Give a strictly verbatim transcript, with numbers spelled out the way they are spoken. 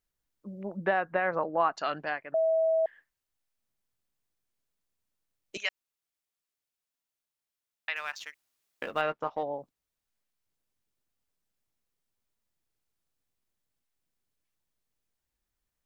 That there's a lot to unpack in yeah. Phytoestrogen. That's the whole.